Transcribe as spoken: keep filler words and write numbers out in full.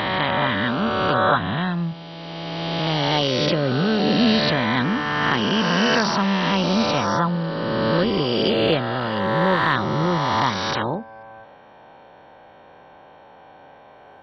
Trời mưa sáng hãy xong hai đứa trẻ rong mới để tiền lời mua vào nuôi một đàn cháu.